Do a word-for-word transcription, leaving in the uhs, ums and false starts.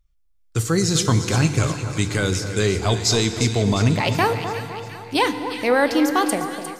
The phrase is from Geico because they help save people money. Geico? Yeah, they were our team sponsor.